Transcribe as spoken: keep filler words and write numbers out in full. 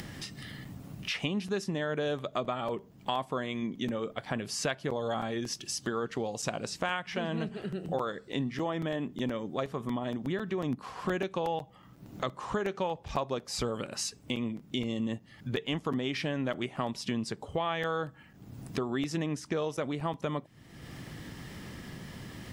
change this narrative about offering, you know, a kind of secularized spiritual satisfaction or enjoyment, you know, life of the mind. We are doing critical, a critical public service in, in the information that we help students acquire, the reasoning skills that we help them acquire.